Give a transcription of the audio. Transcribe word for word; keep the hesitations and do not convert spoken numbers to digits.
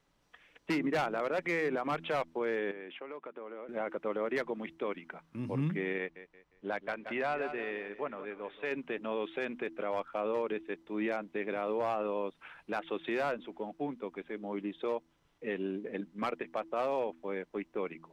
Sí, mirá, la verdad que la marcha fue, yo lo catalog, la catalogaría como histórica, uh-huh. porque la cantidad de, bueno, de docentes, no docentes, trabajadores, estudiantes, graduados, la sociedad en su conjunto que se movilizó el, el martes pasado fue, fue histórico.